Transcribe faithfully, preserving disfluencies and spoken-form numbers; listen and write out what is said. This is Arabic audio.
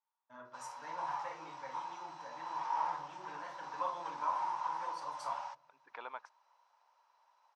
آه، بس دايما هتلاقي ان الباقيين ليهم تقدير واحترام وليهم من الاخر دماغهم اللي بيعرفوا يفكروا فيها ويتصرفوا صح. انت كلامك